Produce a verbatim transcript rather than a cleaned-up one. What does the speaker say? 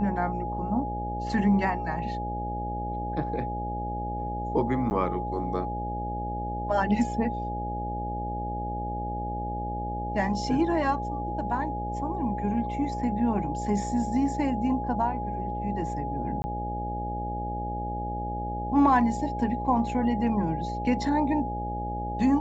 önemli konu sürüngenler. Fobim var o konuda. Maalesef. Yani şehir hayatında da ben sanırım gürültüyü seviyorum. Sessizliği sevdiğim kadar gürültüyü de seviyorum. Bu maalesef tabii kontrol edemiyoruz. Geçen gün düğün